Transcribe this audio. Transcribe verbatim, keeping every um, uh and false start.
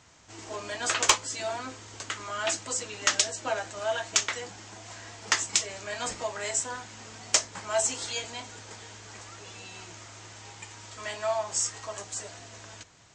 con menos corrupción, más posibilidades para toda la gente, este, menos pobreza, más higiene y menos corrupción.